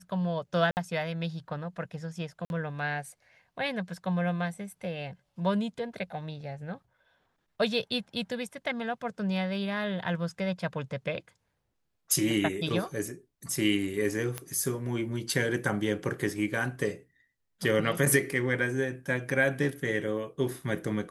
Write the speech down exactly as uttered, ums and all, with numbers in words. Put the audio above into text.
como toda la Ciudad de México, ¿no? Porque eso sí es como lo más, bueno, pues como lo más, este, bonito entre comillas, ¿no? Oye, ¿y, y tuviste también la oportunidad de ir al, al bosque de Chapultepec, el Sí, uf, castillo? ese, sí, ese estuvo muy, muy chévere también porque es gigante. Yo no Ok. pensé que fuera a ser tan grande, pero uf, me tomé